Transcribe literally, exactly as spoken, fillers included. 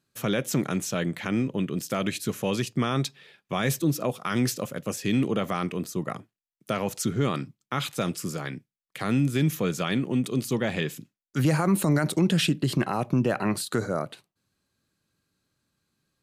Verletzung anzeigen kann und uns dadurch zur Vorsicht mahnt, weist uns auch Angst auf etwas hin oder warnt uns sogar. Darauf zu hören, achtsam zu sein, kann sinnvoll sein und uns sogar helfen. Wir haben von ganz unterschiedlichen Arten der Angst gehört.